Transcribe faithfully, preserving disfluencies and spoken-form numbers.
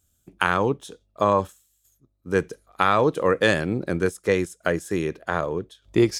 out of the out or in, in this case, I see it out. The